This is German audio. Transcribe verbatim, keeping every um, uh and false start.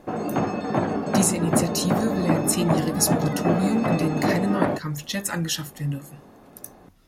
Diese Initiative will ein zehnjähriges Moratorium, in dem keine neuen Kampfjets angeschafft werden dürfen.